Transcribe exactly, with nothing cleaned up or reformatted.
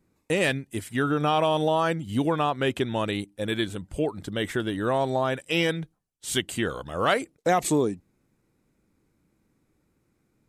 And if you're not online, you're not making money, and it is important to make sure that you're online and secure. Am I right? Absolutely.